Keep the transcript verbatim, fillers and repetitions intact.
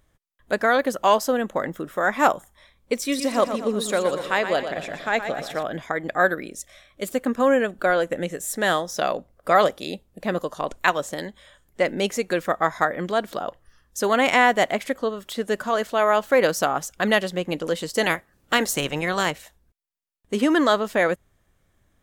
But garlic is also an important food for our health. It's used to help people who struggle with high blood pressure, high cholesterol, and hardened arteries. It's the component of garlic that makes it smell so garlicky, a chemical called allicin, that makes it good for our heart and blood flow. So when I add that extra clove to the cauliflower Alfredo sauce, I'm not just making a delicious dinner, I'm saving your life. The human love affair with